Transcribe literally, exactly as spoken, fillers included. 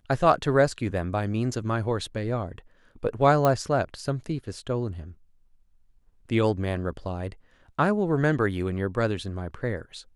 I thought to rescue them by means of my horse Bayard, but while I slept, some thief has stolen him." The old man replied, "I will remember you and your brothers in my prayers.